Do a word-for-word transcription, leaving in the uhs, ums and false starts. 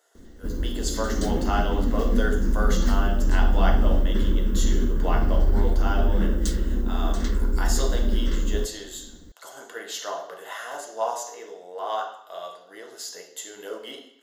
It was Mika's first world title. It was both their first times at black belt making it to the black belt world title. And um, I still think Gi Jiu-Jitsu's going pretty strong, but it has lost a lot of real estate to no gi.